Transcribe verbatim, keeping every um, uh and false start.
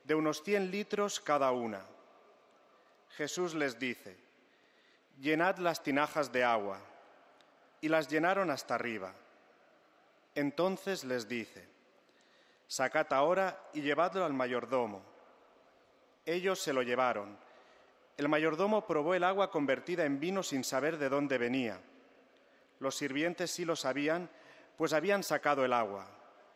de unos cien litros cada una. Jesús les dice: «Llenad las tinajas de agua», y las llenaron hasta arriba. Entonces les dice: «Sacad ahora y llevadlo al mayordomo». Ellos se lo llevaron. El mayordomo probó el agua convertida en vino sin saber de dónde venía. Los sirvientes sí lo sabían, pues habían sacado el agua.